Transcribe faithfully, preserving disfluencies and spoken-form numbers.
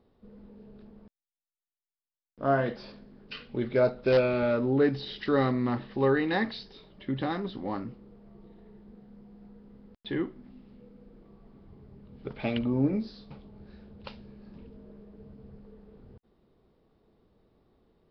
Alright, we've got the Lidstrom Flurry next. Two times. One. Two. The Penguins.